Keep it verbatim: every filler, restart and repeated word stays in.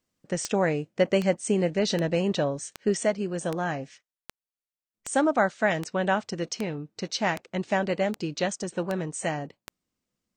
the story that they had seen a vision of angels who said he was alive. Some of our friends went off to the tomb to check and found it empty just as the women said.